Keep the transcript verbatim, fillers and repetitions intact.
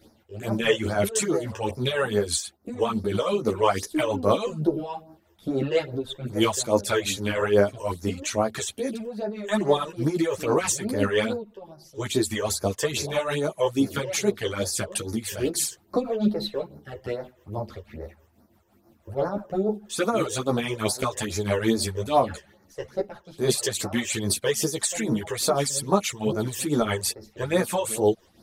And there you have two important areas, one below the right elbow, the auscultation area of the tricuspid, and one medial-thoracic area, which is the auscultation area of the ventricular septal defects. So those are the main auscultation areas in the dog. This distribution in space is extremely precise, much more than in felines, and therefore full